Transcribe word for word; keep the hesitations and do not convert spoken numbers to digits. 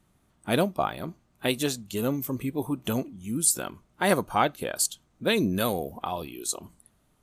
I don't buy them. I just get them from people who don't use them. I have a podcast. They know I'll use them.